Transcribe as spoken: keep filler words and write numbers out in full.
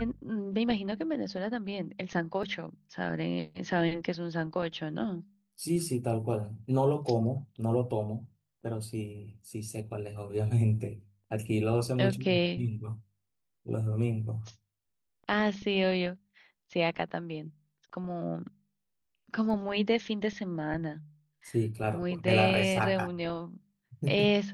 Me imagino que en Venezuela también, el sancocho, saben, saben que es un sancocho, ¿no? Sí, sí, tal cual. No lo como, no lo tomo, pero sí, sí sé cuál es, obviamente. Aquí lo hace mucho los Ok. domingos. Los domingos. Ah, sí, obvio. Sí, acá también. Es como, como muy de fin de semana, Sí, claro, muy porque la de resaca. reunión. Eso.